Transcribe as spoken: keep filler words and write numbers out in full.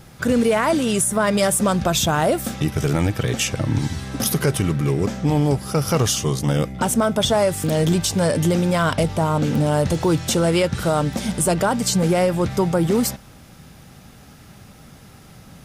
Крым Реалии, с вами Осман Пашаев и Катерина Некреча. Что Катю люблю, вот, ну, ну х- хорошо знаю. Осман Пашаев лично для меня это такой человек загадочный, я его то боюсь,